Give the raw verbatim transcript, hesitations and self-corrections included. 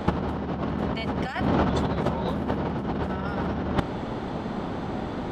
Dead cat?